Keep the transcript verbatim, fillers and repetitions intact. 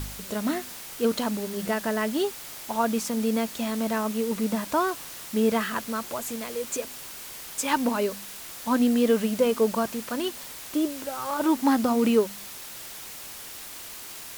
भित्रमा एउटा भूमिकाका लागि अडिसन दिन क्यामेरा अघि उभिँदा त मेरा हातमा पसिनाले च्याप च्याप भयो अनि मेरो हृदयको गति पनि तीव्र रूपमा दौडियो।